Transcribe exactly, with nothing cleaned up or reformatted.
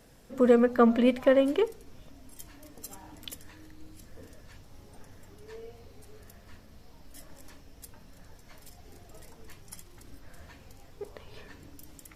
पूरे में कंप्लीट करेंगे।